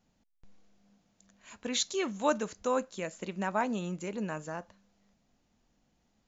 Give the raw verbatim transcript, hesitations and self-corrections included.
прыжки в воду в токио соревнования неделю назад